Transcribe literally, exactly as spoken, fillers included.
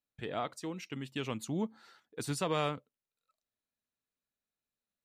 P R-Aktion, stimme ich dir schon zu. Es ist aber